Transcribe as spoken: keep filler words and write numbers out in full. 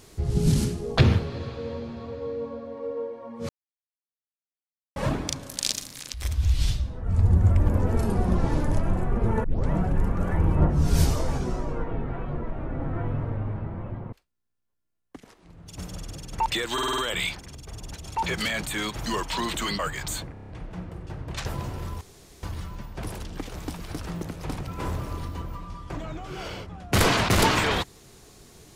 Get ready. Hitman two, you are approved to targets.